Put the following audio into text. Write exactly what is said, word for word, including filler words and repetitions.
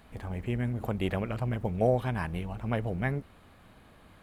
เอ๊ะทำไมพี่แม่งเป็นคนดีแล้วแล้วทำไมผมโง่ขนาดนี้วะทำไมผมแม่ง